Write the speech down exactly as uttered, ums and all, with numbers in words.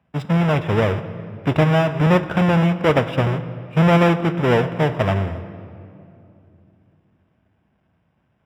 बिसोरनि नायथायाव बिथाङा बिनोद खान्नानि प्रडाक्शन हिमालय पुत्रआव फाव खालामो।